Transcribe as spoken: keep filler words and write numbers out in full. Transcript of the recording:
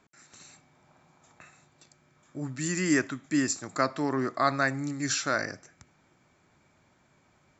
убери эту песню которую она не мешает